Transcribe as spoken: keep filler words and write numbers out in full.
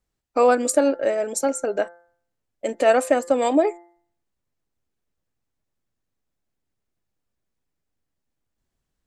هو المسل... المسلسل ده، انت تعرفي عصام عمر؟